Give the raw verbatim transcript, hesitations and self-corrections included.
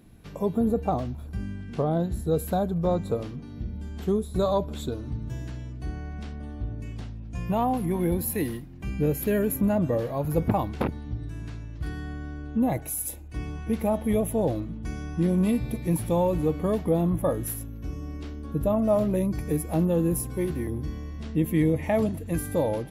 Open the pump, press the set button, choose the option. Now you will see the series number of the pump. Next, pick up your phone. You need to install the program first. The download link is under this video. If you haven't installed,